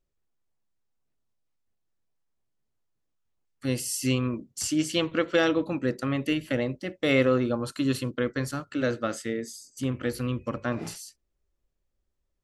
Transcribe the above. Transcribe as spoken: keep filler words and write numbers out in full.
Pues sí, sí siempre fue algo completamente diferente, pero digamos que yo siempre he pensado que las bases siempre son importantes.